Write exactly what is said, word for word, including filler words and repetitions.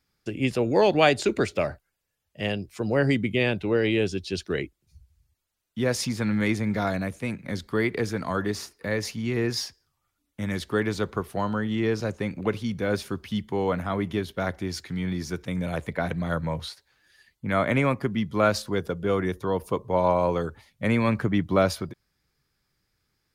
he's a worldwide superstar. And from where he began to where he is, it's just great. Yes, he's an amazing guy. And I think as great as an artist as he is, and as great as a performer he is, I think what he does for people and how he gives back to his community is the thing that I think I admire most. You know, anyone could be blessed with ability to throw a football, or anyone could be blessed with